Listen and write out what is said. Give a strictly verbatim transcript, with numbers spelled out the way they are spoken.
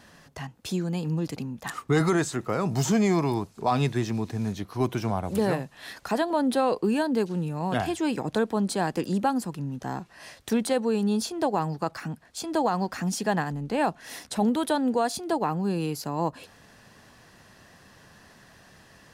비운의 인물들입니다. 왜 그랬을까요? 무슨 이유로 왕이 되지 못했는지 그것도 좀 알아보죠. 네, 가장 먼저 의연대군이요. 네. 태조의 여덟 번째 아들 이방석입니다. 둘째 부인인 신덕왕후가 강, 신덕왕후 강씨가 낳았는데요. 정도전과 신덕왕후에 의해서